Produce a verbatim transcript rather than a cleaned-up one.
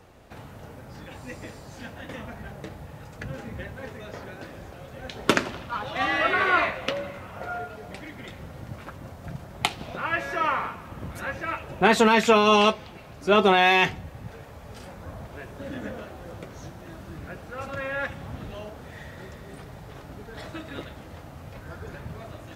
ナイスショナイスショツーアウトね。